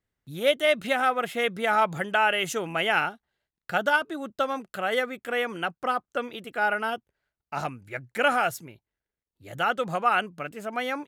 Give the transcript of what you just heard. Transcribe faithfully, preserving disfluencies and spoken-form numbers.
एतेभ्यः वर्षेभ्यः भण्डारेषु मया कदापि उत्तमं क्रयविक्रयं न प्राप्तम् इति कारणात् अहं व्यग्रः अस्मि। यदा तु भवान् प्रतिसमयम्